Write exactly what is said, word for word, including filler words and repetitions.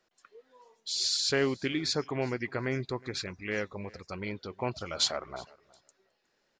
Se utiliza como medicamento que se emplea como tratamiento contra la sarna.